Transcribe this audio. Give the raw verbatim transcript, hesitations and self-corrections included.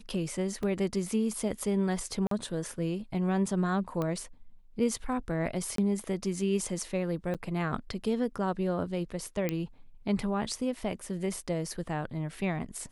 cases where the disease sets in less tumultuously and runs a mild course, it is proper, as soon as the disease has fairly broken out, to give a globule of Apis thirty and to watch the effects of this dose without interference.